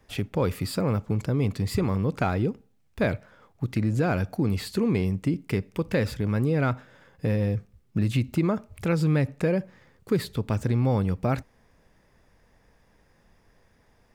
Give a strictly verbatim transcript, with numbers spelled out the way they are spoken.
e poi fissare un appuntamento insieme a un notaio per utilizzare alcuni strumenti che potessero in maniera eh, legittima trasmettere questo patrimonio part-